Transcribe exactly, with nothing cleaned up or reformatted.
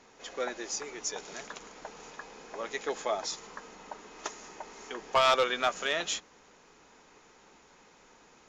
quarenta e cinco, etcétera, né? Agora o que que eu faço? Eu paro ali na frente.